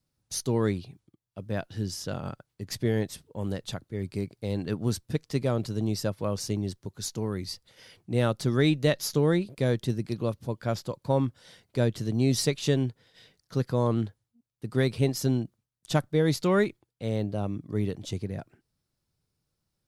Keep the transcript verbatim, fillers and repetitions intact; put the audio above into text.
story about his uh, experience on that Chuck Berry gig, and it was picked to go into the New South Wales Seniors Book of Stories. Now, to read that story, go to the gig life podcast dot com, go to the news section, click on the Greg Henson Chuck Berry story, and um, read it and check it out.